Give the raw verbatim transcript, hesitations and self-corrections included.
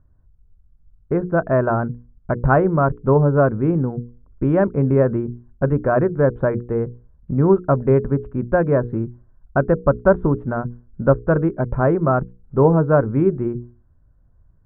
ਇਸ ਦਾ ਐਲਾਨ ਅਠਾਈ ਮਾਰਚ ਦੋ ਹਜ਼ਾਰ ਵੀਹ ਨੂੰ ਪੀ ਐੱਮ ਇੰਡੀਆ ਦੀ ਅਧਿਕਾਰਿਤ ਵੈਬਸਾਈਟ ਤੇ ਨਿਊਜ਼ ਅਪਡੇਟ ਵਿੱਚ ਕੀਤਾ ਗਿਆ ਸੀ ਅਤੇ ਪੱਤਰ ਸੂਚਨਾ ਦਫ਼ਤਰ ਦੀ ਅਠਾਈ ਮਾਰਚ ਦੋ ਹਜ਼ਾਰ ਵੀਹ ਦੀ